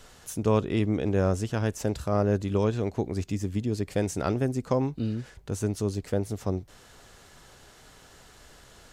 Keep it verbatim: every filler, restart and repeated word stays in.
sitzen dort eben in der Sicherheitszentrale die Leute und gucken sich diese Videosequenzen an, wenn sie kommen. Mhm. Das sind so Sequenzen von